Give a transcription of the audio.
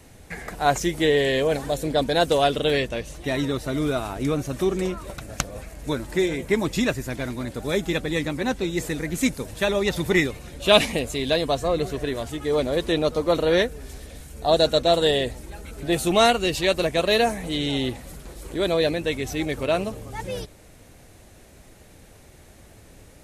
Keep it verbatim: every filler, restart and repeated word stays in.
Así que bueno, va a ser un campeonato al revés esta vez. Que ahí lo saluda Iván Saturni. Bueno, ¿qué, qué mochilas se sacaron con esto? Porque hay que ir a pelear el campeonato y es el requisito. Ya lo había sufrido. Ya, sí, el año pasado lo sufrimos. Así que bueno, este nos tocó al revés. Ahora tratar de, de sumar, de llegar a todas las carreras y, y bueno, obviamente hay que seguir mejorando.